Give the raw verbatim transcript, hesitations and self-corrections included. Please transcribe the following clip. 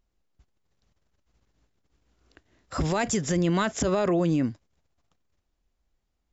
хватит заниматься вороньим